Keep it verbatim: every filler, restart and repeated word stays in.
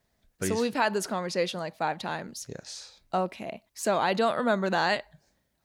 But so we've had this conversation like five times. Yes. Okay. So I don't remember that.